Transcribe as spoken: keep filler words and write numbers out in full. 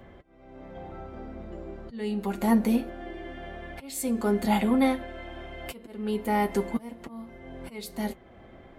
Lo importante es encontrar una que permita a tu cuerpo estar